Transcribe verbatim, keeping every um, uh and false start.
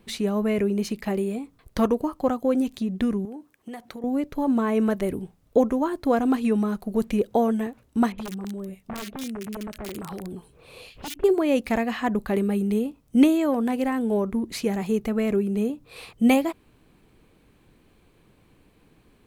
ciao werũ-inĩ cikarĩe, tondũ gwakoragwo nyeki nduru na tũrũĩ twa maĩ matheru. Ũndũ watwara mahiũ maku gũtirĩ ona mahiũ mamwe mangĩinũrire matarĩ mahũnu. Hĩndĩ ĩmwe yaikaraga handũ karĩma-inĩ, nĩyonagĩra ng'ondu ciarahĩte werũ-inĩ, na